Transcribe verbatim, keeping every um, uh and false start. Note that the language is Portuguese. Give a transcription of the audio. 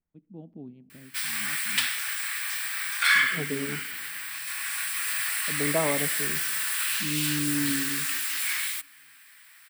Muito bom, pô. O gameplay é bem, é bem da hora, assim. E